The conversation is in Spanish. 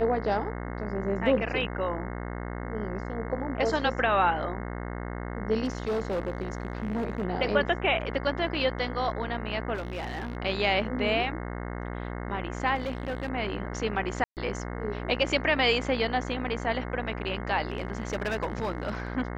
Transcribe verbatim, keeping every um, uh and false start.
de guayaba, entonces es Ay, qué dulce. rico. Mm, es un- como un Eso no postre he así probado. delicioso, lo tienes que probar una Te cuento vez. que, te cuento que yo tengo una amiga colombiana. Ella es Ujú, de Marizales, creo que me dijo. Sí, Marizales. sí. Es que siempre me dice, yo nací en Marizales, pero me crié en Cali, entonces siempre me confundo.